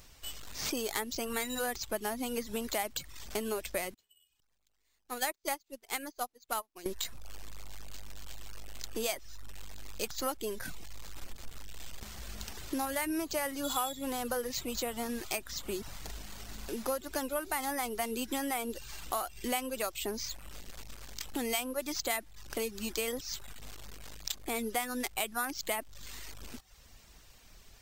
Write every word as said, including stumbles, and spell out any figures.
See, I'm saying many words, but nothing is being typed in Notepad. Now let's test with M S Office PowerPoint. Yes, it's working. Now let me tell you how to enable this feature in X P. Go to Control Panel and then Regional and uh, Language options. On Languages tab, click Details, and then on the Advanced tab,